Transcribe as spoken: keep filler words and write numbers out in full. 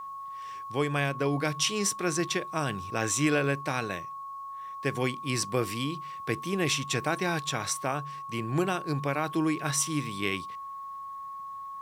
Voi mai adăuga cincisprezece ani la zilele tale. Te voi izbăvi pe tine și cetatea aceasta din mâna împăratului Asiriei